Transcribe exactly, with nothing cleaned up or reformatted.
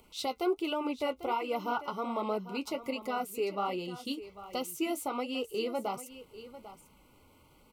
शतं किलोमीटर् प्रायः अहं मम द्विचक्रिका सेवायैः तस्य समये एव दास्यामि।